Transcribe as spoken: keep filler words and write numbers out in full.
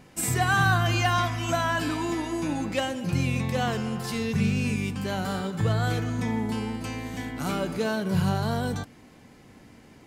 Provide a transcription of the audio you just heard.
Sayang lalu gantikan cerita baru agar hati